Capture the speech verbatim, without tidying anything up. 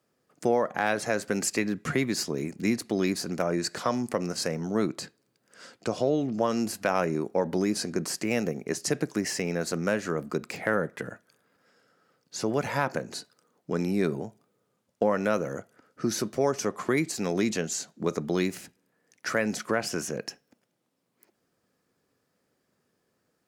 For, as has been stated previously, these beliefs and values come from the same root. To hold one's value or beliefs in good standing is typically seen as a measure of good character. So what happens when you, or another, who supports or creates an allegiance with a belief, transgresses it?